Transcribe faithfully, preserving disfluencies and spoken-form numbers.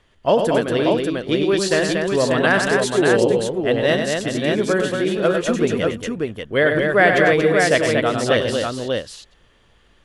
Ultimately, Ultimately, he was sent, sent to a monastic school, monastic school and then to the University of Tübingen, where he graduated second on the list.